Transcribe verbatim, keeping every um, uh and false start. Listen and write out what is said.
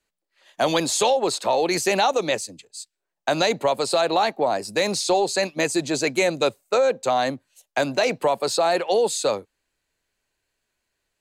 And when Saul was told, he sent other messengers, and they prophesied likewise. Then Saul sent messengers again the third time, and they prophesied also.